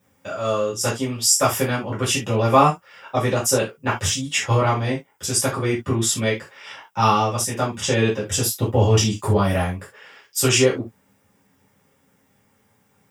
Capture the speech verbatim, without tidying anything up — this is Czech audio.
za tím Staffinem odbočit doleva a vydat se napříč horami přes takovej průsmyk a vlastně tam přejedete přes to pohoří Quairang, což je